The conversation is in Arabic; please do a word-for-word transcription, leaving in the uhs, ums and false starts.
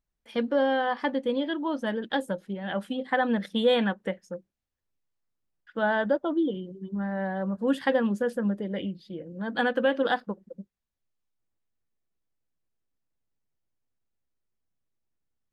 تحب حد تاني غير جوزها للأسف يعني، أو في حالة من الخيانة بتحصل. فده طبيعي يعني، ما ما فيهوش حاجة المسلسل، ما تقلقيش يعني، أنا أنا تابعته لآخره كده.